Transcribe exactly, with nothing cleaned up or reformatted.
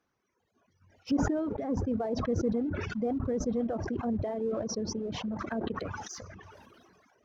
He served as the Vice President, then President of the Ontario Association of Architects.